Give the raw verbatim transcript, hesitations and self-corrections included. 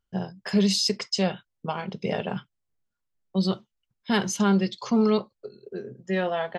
e, karışıkçı vardı bir ara. O zaman ha, sandviç, kumru e, diyorlar